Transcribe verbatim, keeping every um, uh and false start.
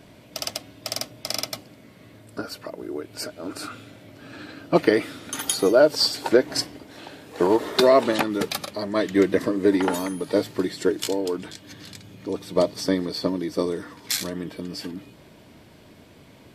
That's probably the way it sounds. Okay, so that's fixed. The raw band, I might do a different video on, but that's pretty straightforward. It looks about the same as some of these other Remingtons. And